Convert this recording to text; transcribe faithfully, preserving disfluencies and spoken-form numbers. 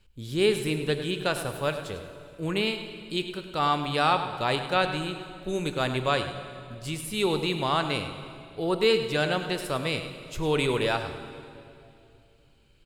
ये ज़िंदगी का सफ़र च उ'नें इक कामयाब गायिका दी भूमिका निभाई जिस्सी ओह्‌दी मां ने ओह्‌दे जनम दे समें छोड़ी ओड़ेआ हा।